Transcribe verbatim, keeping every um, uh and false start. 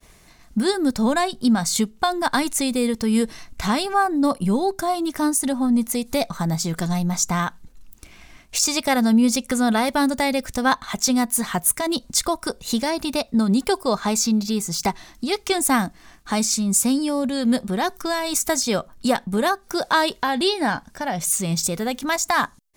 ブーム到来、今出版が相次いでいるという台湾の妖怪に関する本についてお話を伺いました。しちじからのミュージックゾーンライブ&ダイレクトははちがつはつかに遅刻、日帰りでのにきょくを配信リリースしたゆっきゅんさん、配信専用ルームブラックアイスタジオ、いやブラックアイアリーナから出演していただきました。